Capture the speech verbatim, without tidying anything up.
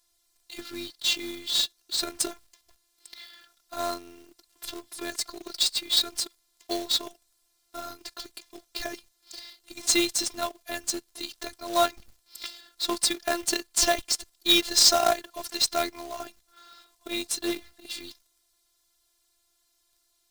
if we choose center, and for vertical let's choose center also, and click OK. You can see it has now entered the diagonal line. So to enter text either side of this diagonal line, what you need to do is you